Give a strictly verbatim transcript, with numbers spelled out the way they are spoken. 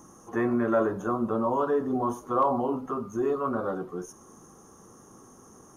Ottenne la Legion d'Onore e dimostrò molto zelo nella repressione.